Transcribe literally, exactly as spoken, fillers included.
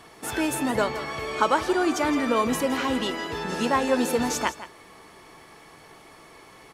スペースなど幅広いジャンルのお店が入り、にぎわいを見せました。